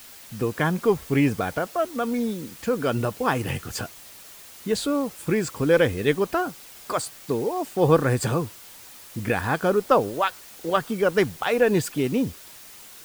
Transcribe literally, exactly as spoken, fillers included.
दोकानको फ्रिजबाट त नमिठो गन्ध पो आइरहेको छ। यसो फ्रिज खोलेर हेरेको त कस्तो फोहोर रहेछ हौ। ग्राहकहरू त वाक वाकी गर्दै बाहिर निस्किए नि।